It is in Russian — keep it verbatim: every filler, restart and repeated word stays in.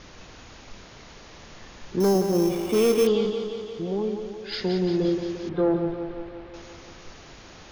Новые серии «Мой шумный дом».